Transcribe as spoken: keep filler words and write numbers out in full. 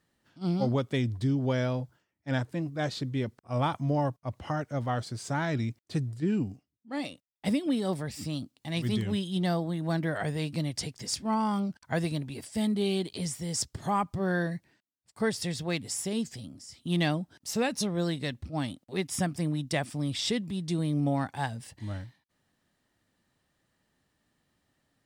mm-hmm. or what they do well. And I think that should be a, a lot more a part of our society to do. Right. I think we overthink. And I we think do. we, you know, we wonder, are they going to take this wrong? Are they going to be offended? Is this proper? Of course, there's a way to say things, you know? So that's a really good point. It's something we definitely should be doing more of. Right.